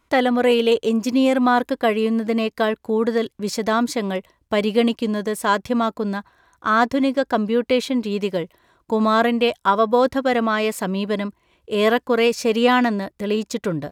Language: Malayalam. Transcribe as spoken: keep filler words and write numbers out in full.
തലമുറയിലെ എഞ്ചിനീയർമാർക്ക് കഴിയുന്നതിനേക്കാൾ കൂടുതൽ വിശദാംശങ്ങൾ പരിഗണിക്കുന്നത് സാധ്യമാക്കുന്ന ആധുനിക കമ്പ്യൂട്ടേഷൻ രീതികൾ, കുമാറിന്റെ അവബോധപരമായ സമീപനം ഏറെക്കുറെ ശരിയാണെന്ന് തെളിയിച്ചിട്ടുണ്ട്.